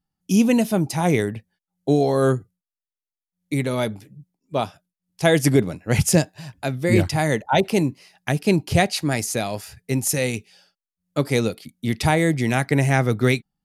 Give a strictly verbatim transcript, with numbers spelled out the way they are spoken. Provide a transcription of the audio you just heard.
even if I'm tired or, you know, I'm, well, tired's a good one, right? So I'm very yeah. tired. I can, I can catch myself and say, okay, look, you're tired. You're not going to have a great